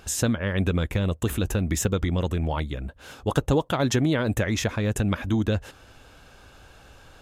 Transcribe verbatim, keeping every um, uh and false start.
السمع عندما كانت طفلة بسبب مرض معين، وقد توقع الجميع أن تعيش حياة محدودة